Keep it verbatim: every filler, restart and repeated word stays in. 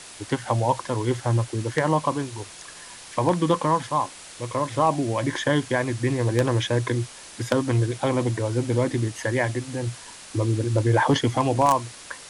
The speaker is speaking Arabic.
وتفهمه اكتر ويفهمك ويبقى في علاقه بينكم. فبرضه ده قرار صعب، ده قرار صعب. واديك شايف يعني الدنيا مليانه مشاكل بسبب ان اغلب الجوازات دلوقتي بقت سريعه جدا، ما بيلاحوش يفهموا بعض.